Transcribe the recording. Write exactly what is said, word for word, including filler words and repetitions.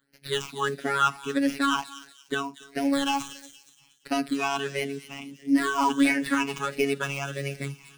Just one drop, give it a shot. Don't, don't let us talk you out of anything. No, we aren't trying to talk anybody out of anything.